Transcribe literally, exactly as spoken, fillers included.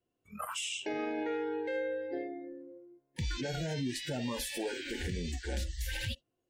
La radio está más fuerte que nunca.